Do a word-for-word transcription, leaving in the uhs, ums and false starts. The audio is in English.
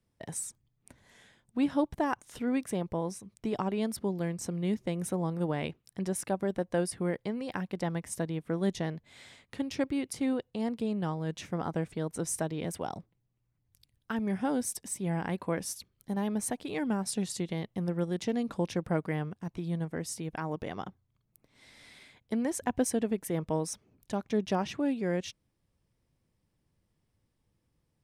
this. We hope that through examples, the audience will learn some new things along the way and discover that those who are in the academic study of religion contribute to and gain knowledge from other fields of study as well. I'm your host, Sierra Eichhorst, and I'm a second-year master's student in the Religion and Culture program at the University of Alabama. In this episode of Examples, Doctor Joshua Urich